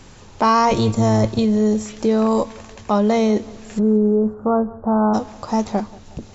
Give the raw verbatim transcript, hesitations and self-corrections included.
but it is still only the first quarter.